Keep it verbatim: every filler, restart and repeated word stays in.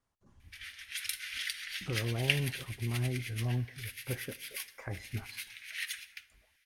The remains of May belong to the bishops of Caithness.